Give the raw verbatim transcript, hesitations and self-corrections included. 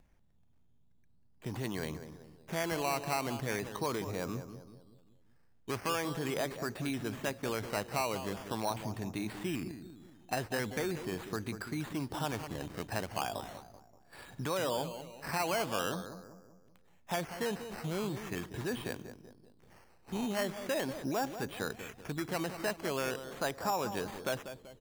Continuing, canon law commentaries quoted him, referring to the expertise of secular psychologists from Washington, D C as their basis for decreasing punishment for pedophiles. Doyle, however, has since changed his position. He has since left the church to become a secular psychologist specialist.